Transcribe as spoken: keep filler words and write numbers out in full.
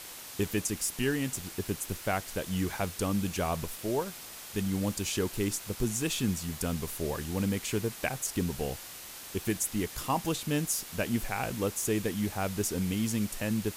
If it's experience, if it's the fact that you have done the job before, then you want to showcase the positions you've done before. You want to make sure that that's skimmable. If it's the accomplishments that you've had, let's say that you have this amazing ten to